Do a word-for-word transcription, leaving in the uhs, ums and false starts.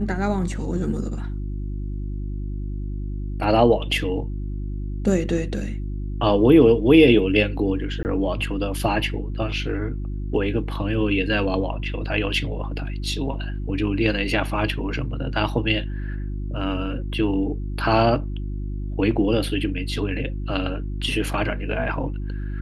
打打网球什么的吧。打打网球。对对对。啊，我有我也有练过，就是网球的发球。当时我一个朋友也在玩网球，他邀请我和他一起玩，我就练了一下发球什么的。但后面，呃，就他回国了，所以就没机会练，呃，继续发展这个爱好了。